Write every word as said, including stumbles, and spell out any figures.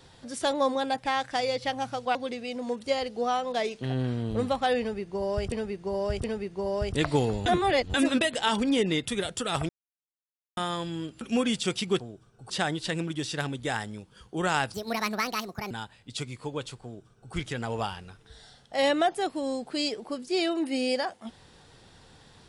dusanga umwana atakaye cyangwa akagwagura ibintu umubyeyi ari guhangayika urumva ko ari ibintu bigoye ibintu bigoye ibintu bigoye ego mbega aho nyene tugira turaho um muri ico kigo cyanyu canke muri ryo shira hamwe ryanyu uravye muri abantu bangahe mukorana ico gikorwa cyo gukurikirana abo bana eh maze kuvyiyumvira